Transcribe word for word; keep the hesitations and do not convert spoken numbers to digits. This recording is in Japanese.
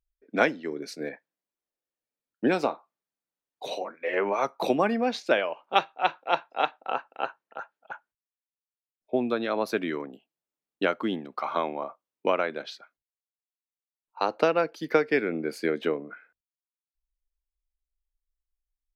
ないようですね。皆さん、これは困りましたよ。本田に合わせるように役員の過半は笑い出した。働きかけるんですよ、常務。